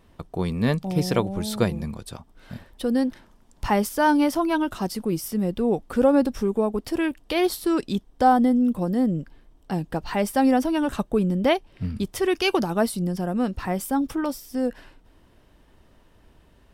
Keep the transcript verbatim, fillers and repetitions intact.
갖고 있는 오. 케이스라고 볼 수가 있는 거죠. 네. 저는 발상의 성향을 가지고 있음에도 그럼에도 불구하고 틀을 깰 수 있다는 거는 아, 그러니까 발상이라는 성향을 갖고 있는데 음. 이 틀을 깨고 나갈 수 있는 사람은 발상 플러스